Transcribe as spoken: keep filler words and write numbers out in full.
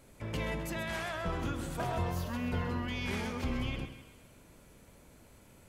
Can't tell the false from the real.